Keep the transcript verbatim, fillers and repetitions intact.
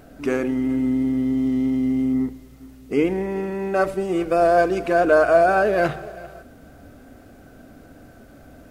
كريم إن في ذلك لآية